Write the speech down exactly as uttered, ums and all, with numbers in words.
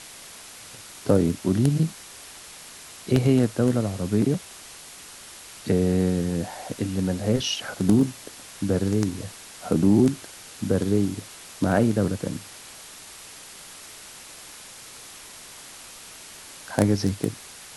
طيب قوليلي، ايه هي الدولة العربية آه، اللي ملهاش حدود برية، حدود برية مع أي دولة تانية؟ حاجة زي كده.